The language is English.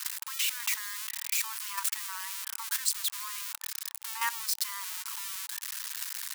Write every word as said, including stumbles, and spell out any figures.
When she returned, shortly after nine, on Christmas morning, the man was dead and cold.